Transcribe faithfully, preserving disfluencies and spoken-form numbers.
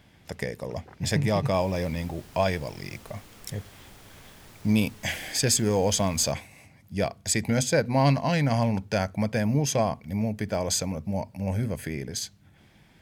keikalla, niin sekin alkaa olla jo niin kuin aivan liikaa. Jep. Niin se syö osansa. Ja sitten myös se, että mä oon aina halunnut tehdä, kun mä teen musaa, niin mun pitää olla semmoinen, että mulla, mulla on hyvä fiilis.